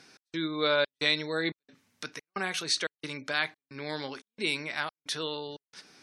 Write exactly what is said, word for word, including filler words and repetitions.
to uh, January, but they don't actually start getting back to normal eating out until